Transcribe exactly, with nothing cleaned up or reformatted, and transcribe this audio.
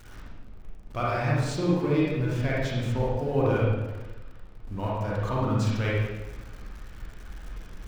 But I have so great an affection for order, not that common and straight,